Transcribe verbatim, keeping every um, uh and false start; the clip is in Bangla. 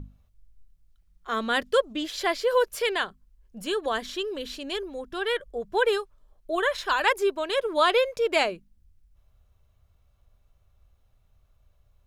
আমার তো বিশ্বাসই হচ্ছে না যে ওয়াশিং মেশিনের মোটরের ওপরেও ওরা সারা জীবনের ওয়ারেন্টি দেয়!